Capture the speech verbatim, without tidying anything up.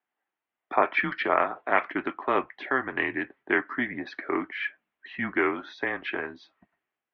Pachuca after the club terminated their previous coach, Hugo Sanchez.